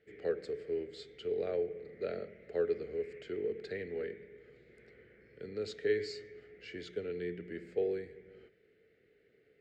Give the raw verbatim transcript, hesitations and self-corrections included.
parts of hooves to allow that part of the hoof to obtain weight. In this case, she's going to need to be fully